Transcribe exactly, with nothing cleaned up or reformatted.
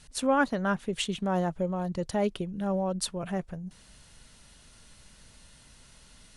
It's right enough if she's made up her mind to take him, no odds what happens.